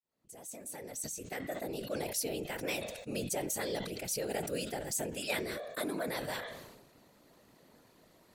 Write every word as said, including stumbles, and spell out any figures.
Sense necessitat de tenir connexió a internet mitjançant l'aplicació gratuïta de Santillana anomenada